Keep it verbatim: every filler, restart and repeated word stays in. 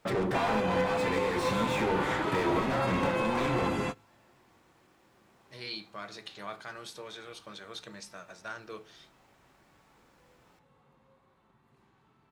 Yo calma, vamos a hacer ejercicio, de una, cuenta conmigo. Ey, parce, qué bacanos todos esos consejos que me estás dando.